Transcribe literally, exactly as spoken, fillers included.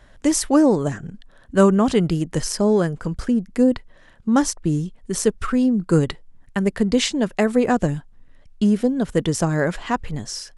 This will, then, though not indeed the sole and complete good, must be the supreme good and the condition of every other, even of the desire of happiness,